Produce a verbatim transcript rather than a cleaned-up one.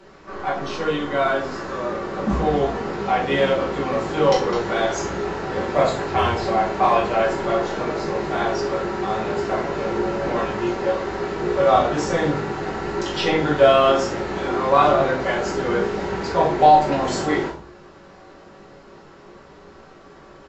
I can show you guys uh, a cool idea of doing a fill real fast. We're pressed for time, so I apologize if I was coming so fast, but uh, next time we'll go a little more into detail. But uh, this thing Chamber does, and a lot of other cats do it. It's called the Baltimore Sweep.